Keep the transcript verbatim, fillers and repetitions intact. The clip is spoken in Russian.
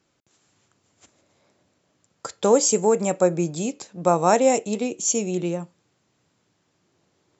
кто сегодня победит бавария или севилья